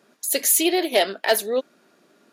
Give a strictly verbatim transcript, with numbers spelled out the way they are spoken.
succeeded him as ruler.